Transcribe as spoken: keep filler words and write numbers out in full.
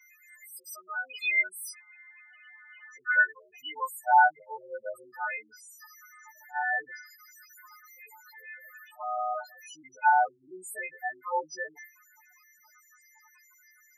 Somebody is incredible. He will stab over a dozen times, and uh, he's uh, lucid and golden.